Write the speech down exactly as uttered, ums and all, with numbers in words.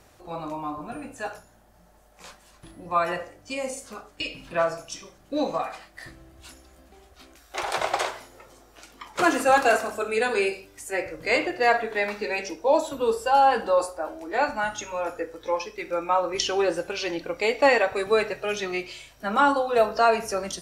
Ponovo malo mrvica. Uvaljati tijesto i razvući u uvaljak. Znači, sada kada smo formirali sve krokete, treba pripremiti veću posudu sa dosta ulja. Znači, morate potrošiti malo više ulja za prženje kroketa, jer ako ih budete pržili na malo ulja u tavici, oni će